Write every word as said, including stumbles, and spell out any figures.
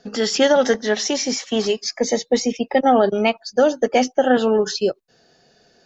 Realització dels exercicis físics que s'especifiquen a l'annex dos d'aquesta resolució.